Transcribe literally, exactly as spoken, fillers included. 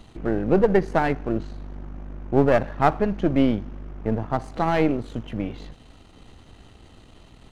with the disciples who were happened to be in the hostile situation.